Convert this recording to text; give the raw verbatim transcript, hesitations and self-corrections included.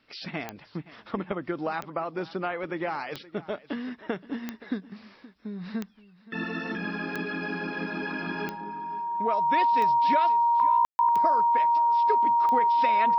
Sand. I'm going to have a good laugh about this tonight with the guys. Well, this is just perfect. Stupid quicksand.